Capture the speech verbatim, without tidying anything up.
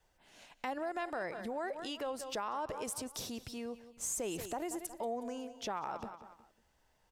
And remember, your ego's job is to keep you safe. That is its only job.